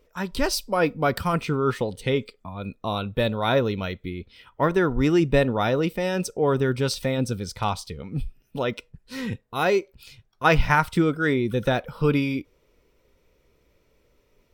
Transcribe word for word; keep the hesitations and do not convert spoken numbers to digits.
I guess my, my controversial take on, on Ben Reilly might be, are there really Ben Reilly fans, or are there just fans of his costume? Like, I I have to agree that that hoodie